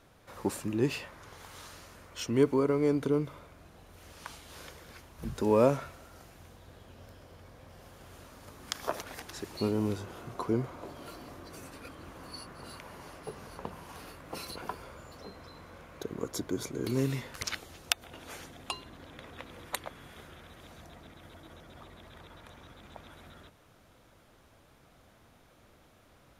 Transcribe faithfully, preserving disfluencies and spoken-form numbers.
Hoffentlich. Schmierbohrungen drin. Und da sieht man, wie man es kalm. Da macht es ein bisschen Öl rein.